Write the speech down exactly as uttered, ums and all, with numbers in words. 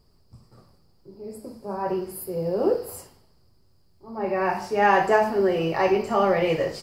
And here's the bodysuit. Oh my gosh, yeah, definitely. I can tell already that